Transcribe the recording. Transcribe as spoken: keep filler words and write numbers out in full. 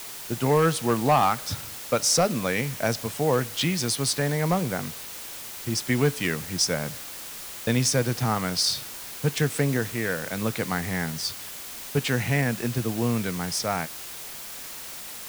The doors were locked, but suddenly, as before, Jesus was standing among them. "Peace be with you," he said. Then he said to Thomas, "Put your finger here and look at my hands. Put your hand into the wound in my side.